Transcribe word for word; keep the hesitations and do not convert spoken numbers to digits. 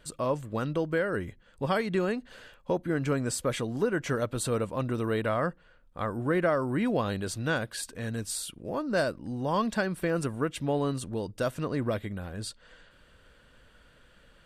of Wendell Berry. Well, how are you doing? Hope you're enjoying this special literature episode of Under the Radar. Our Radar Rewind is next, and it's one that longtime fans of Rich Mullins will definitely recognize.